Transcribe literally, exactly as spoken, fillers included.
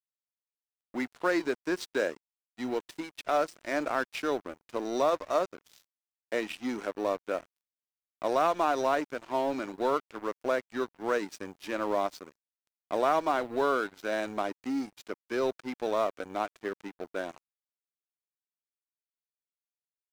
We pray that this day you will teach us and our children to love others as you have loved us. Allow my life at home and work to reflect your grace and generosity. Allow my words and my deeds to build people up and not tear people down.